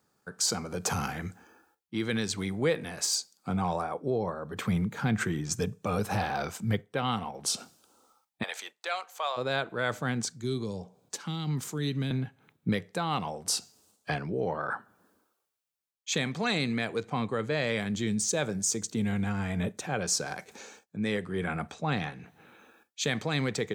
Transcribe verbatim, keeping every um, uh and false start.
some of the time, even as we witness an all-out war between countries that both have McDonald's. And if you don't follow that reference, Google Tom Friedman, McDonald's, and war. Champlain met with Pontgravé on June seventh, sixteen oh nine at Tadoussac, and they agreed on a plan. Champlain would take a